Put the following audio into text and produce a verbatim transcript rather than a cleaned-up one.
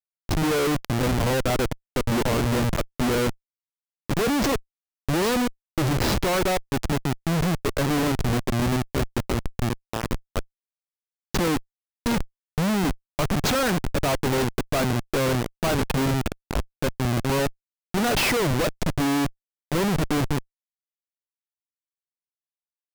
P A, and then all about it. What is it? One is a startup that's making it easy for everyone to make a meaningful difference. So if you are concerned about the way the climate is going, climate change affecting the world, you're not sure what to do, one of the